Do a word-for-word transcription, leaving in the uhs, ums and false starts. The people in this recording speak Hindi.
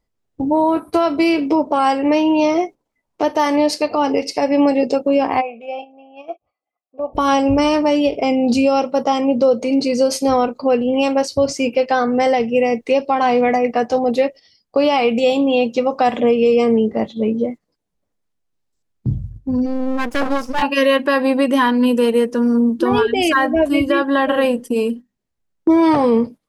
वो तो अभी भोपाल में ही है। पता नहीं उसका कॉलेज का भी मुझे तो कोई आइडिया ही नहीं है। भोपाल में वही एनजीओ और पता नहीं दो तीन चीजें उसने और खोली हैं, बस वो उसी के काम में लगी रहती है। पढ़ाई वढ़ाई का तो मुझे कोई आइडिया ही नहीं है कि वो कर रही है या नहीं कर रही है। हम्म, मतलब वो अपने करियर पे अभी भी ध्यान नहीं दे रही है। तुम नहीं तुम्हारे दे रही वो साथ अभी ही भी जब लड़ कर। रही थी। हम्म।